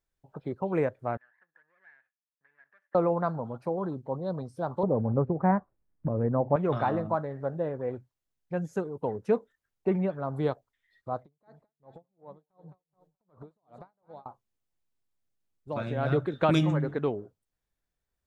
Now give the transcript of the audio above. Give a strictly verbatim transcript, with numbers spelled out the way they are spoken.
Cực kỳ khốc liệt và lâu năm ở một chỗ thì có nghĩa là mình sẽ làm tốt ở một nơi chỗ khác, bởi vì nó có nhiều cái liên À, quan đến vấn đề về nhân sự, tổ chức, kinh nghiệm làm việc và tính cách nó có phù hợp hay không. Không phải cứ giỏi là bác đâu ạ. Giỏi chỉ vậy là điều hả? kiện cần, không phải điều Mình kiện đủ.